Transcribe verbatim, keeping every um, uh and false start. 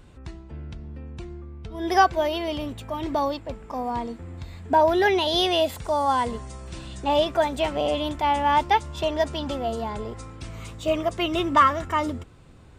ముందుగా పొయ్యి వెలిగించుకొని బౌల్ పెట్టుకోవాలి. బౌల్లో నెయ్యి వేసుకోవాలి. నెయ్యి కొంచెం వేడిన తర్వాత శనగపిండి వేయాలి. శనగపిండిని బాగా కలుపు